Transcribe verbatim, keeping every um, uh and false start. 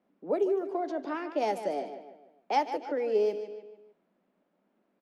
Where do you record your podcast at? At the crib.